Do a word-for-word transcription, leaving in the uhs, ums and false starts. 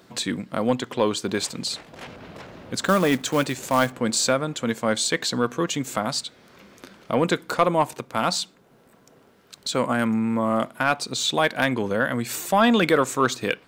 two. I want to close the distance. It's currently twenty-five point seven, twenty-five point six, and we're approaching fast. I want to cut him off at the pass. So I am uh, at a slight angle there, and we finally get our first hit.